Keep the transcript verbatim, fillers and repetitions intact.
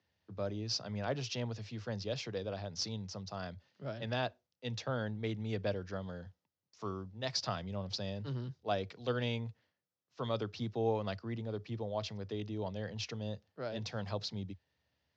buddies. I mean, I just jammed with a few friends yesterday that I hadn't seen in some time. Right. And that in turn made me a better drummer for next time. You know what I'm saying? Mm-hmm. Like learning from other people and like reading other people and watching what they do on their instrument right. in turn helps me be